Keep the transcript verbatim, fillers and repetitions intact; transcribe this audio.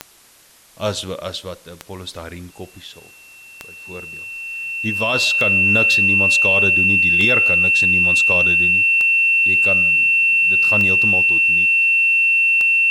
as, as wat 'n polystyreen koppiesel, byvoorbeeld. Die was kan niks en niemand skade doen nie, die leer kan niks en niemand skade doen nie. Jy kan, dit gaan heeltemal tot niet.